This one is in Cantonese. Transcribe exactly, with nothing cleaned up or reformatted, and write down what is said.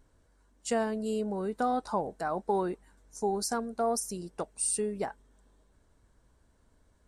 仗義每多屠狗輩，負心多是讀書人